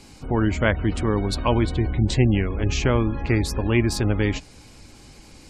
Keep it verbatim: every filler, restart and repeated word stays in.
Porter's Factory Tour was always to continue and showcase the latest innovation.